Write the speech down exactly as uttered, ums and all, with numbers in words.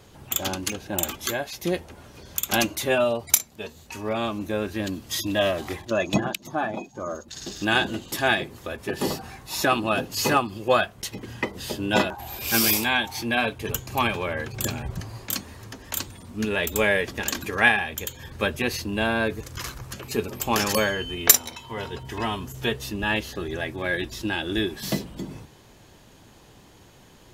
I'm just going to adjust it until the drum goes in snug. Like not tight or not tight, but just somewhat, somewhat snug. I mean, not snug to the point where it's going to, like where it's going to drag, but just snug to the point where the, uh, where the drum fits nicely, like where it's not loose.